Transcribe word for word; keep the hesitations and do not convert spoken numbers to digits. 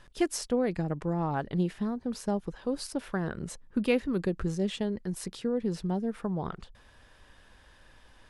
Kit's story got abroad, and he found himself with hosts of friends who gave him a good position and secured his mother from want.